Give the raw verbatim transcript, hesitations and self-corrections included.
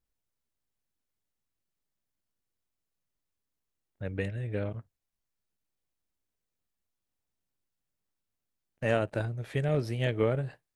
É bem legal. É, ela tá no finalzinho agora.